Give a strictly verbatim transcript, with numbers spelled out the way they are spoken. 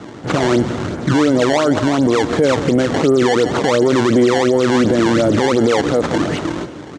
time doing a large number of tests to make sure that it's uh, ready to be airworthy and uh, delivered to our customers.